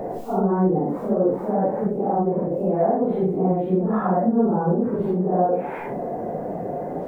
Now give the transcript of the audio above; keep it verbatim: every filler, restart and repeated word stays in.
alignment. So it starts with the element of air, which is energy in the heart and the lungs, which is about